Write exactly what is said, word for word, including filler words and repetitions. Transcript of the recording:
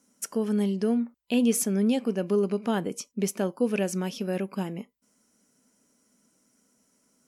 Скованный льдом, Эдисону некуда было бы падать, бестолково размахивая руками.